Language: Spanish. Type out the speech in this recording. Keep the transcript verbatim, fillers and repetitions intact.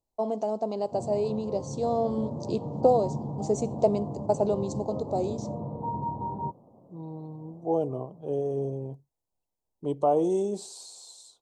aumentando también la tasa de inmigración y todo eso. No sé si también te pasa lo mismo con tu país. Mm, Bueno, eh, mi país